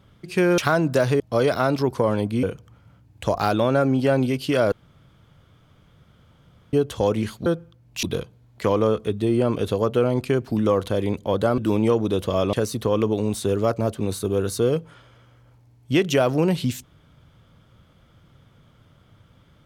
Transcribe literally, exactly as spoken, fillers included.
که چند دهه آیه اندرو کارنگی تا الان هم میگن یکی از یه تاریخ بوده که حالا عده‌ای هم اعتقاد دارن که پولدارترین آدم دنیا بوده تا الان، کسی تا حالا به اون ثروت نتونسته برسه. یه جوون هیف